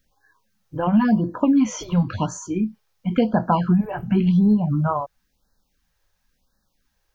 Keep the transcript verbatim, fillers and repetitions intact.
Dans l'un des premiers sillons tracés était apparu un bélier en or.